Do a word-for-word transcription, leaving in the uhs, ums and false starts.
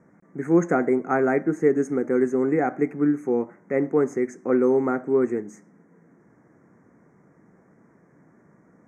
Before starting, I'd like to say this method is only applicable for ten point six or lower Mac versions.